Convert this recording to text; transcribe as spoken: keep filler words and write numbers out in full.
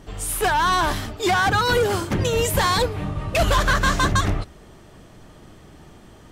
さあやろうよ兄さん